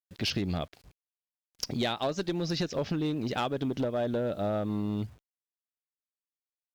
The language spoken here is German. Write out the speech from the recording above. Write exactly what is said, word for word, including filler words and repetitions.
geschrieben habe. Ja, außerdem muss ich jetzt offenlegen, ich arbeite mittlerweile ähm,